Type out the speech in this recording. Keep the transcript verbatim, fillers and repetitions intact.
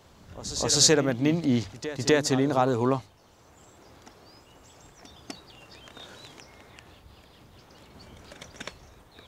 Og så sætter, og så sætter man den ind i de dertil indrettede huller.